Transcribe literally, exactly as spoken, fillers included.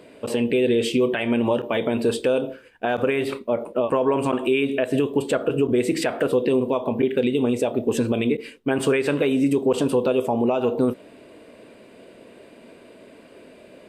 Percentage, ratio, time and work, pipe and sister, average, problems on as, ऐसे जो कुछ chapter जो basic chapters होते हैं उनको आप कंप्लीट कर लीजिए, वहीं से आपके क्वेश्चंस बनेंगे। मेंसुरेशन का इजी जो क्वेश्चंस होता है, जो फॉर्मूलाज होते हैं